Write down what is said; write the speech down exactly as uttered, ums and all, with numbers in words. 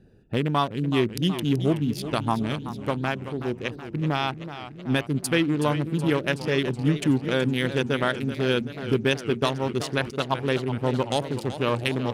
helemaal in je geeky hobby's te hangen. Dus je kan mij bijvoorbeeld echt prima met een twee uur lange video-essay op YouTube uh, neerzetten, waarin ze de beste, dan wel de slechtste aflevering van The Office of zo helemaal